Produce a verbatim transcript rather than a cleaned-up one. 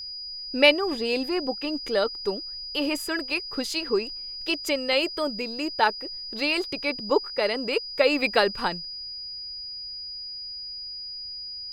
ਮੈਨੂੰ railway booking clerk ਤੋਂ ਇਹ ਸੁਣ ਕੇ ਖੁਸ਼ੀ ਹੋਈ ਕੀ ਚੇਨੱਈ ਤੋਂ ਦਿੱਲੀ ਤੱਕ ਰੇਲ ਟਿਕਟ ਬੁੱਕ ਕਰਨ ਦੇ ਕਈ ਵਿਕਲਪ ਹਨ।